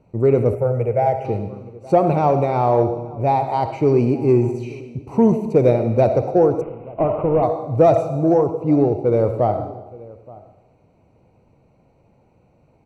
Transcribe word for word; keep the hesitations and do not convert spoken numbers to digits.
writ of affirmative action, somehow now that actually is proof to them that the courts are corrupt, thus more fuel for their fire.